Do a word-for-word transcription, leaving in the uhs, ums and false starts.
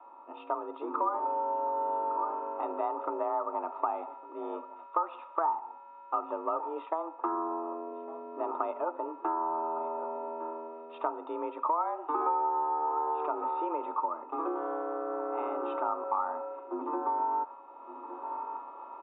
and strumming the G chord, and then from there we're going to play the first fret of the low E string, then play open, strum the D major chord, strum the C major chord, and strum our